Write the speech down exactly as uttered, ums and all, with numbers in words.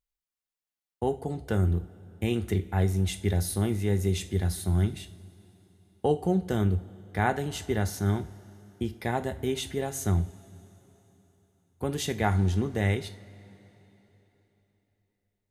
ou contando entre as inspirações e as expirações, ou contando cada inspiração e cada expiração. Quando chegarmos no dez,